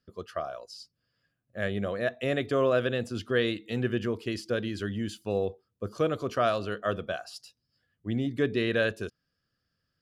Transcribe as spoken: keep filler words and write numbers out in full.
clinical trials. Uh, you know, a- anecdotal evidence is great. Individual case studies are useful, but clinical trials are, are the best. We need good data to